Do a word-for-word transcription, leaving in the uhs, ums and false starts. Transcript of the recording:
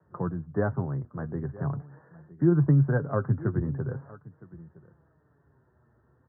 Court is definitely my biggest challenge. A few of the things that are contributing to this.